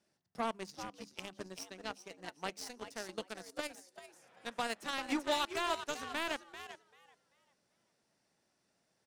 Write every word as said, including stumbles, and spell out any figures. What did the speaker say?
Problem is, you keep amping this thing up, getting that Mike Singletary look on his face. And by the time you walk out, it doesn't matter.